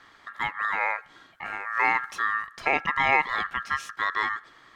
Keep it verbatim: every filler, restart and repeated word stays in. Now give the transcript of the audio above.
told me that I uh, love to talk about and participate in